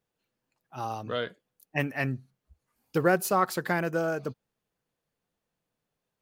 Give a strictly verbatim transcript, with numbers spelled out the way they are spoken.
Um, right. And, and the Red Sox are kind of the, the